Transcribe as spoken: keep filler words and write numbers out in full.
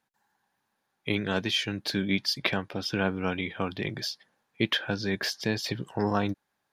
In addition to its campus library holdings, it has extensive online